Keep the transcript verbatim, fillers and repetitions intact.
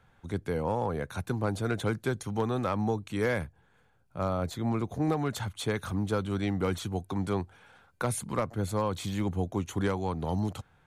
먹겠대요. 예, 같은 반찬을 절대 두 번은 안 먹기에 아, 지금물도 콩나물, 잡채, 감자조림, 멸치볶음 등 가스불 앞에서 지지고 볶고 조리하고 너무 더